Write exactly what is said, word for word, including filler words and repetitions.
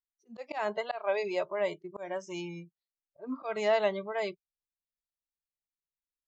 Siento que antes la revivía por ahí, tipo, era así, el mejor día del año por ahí.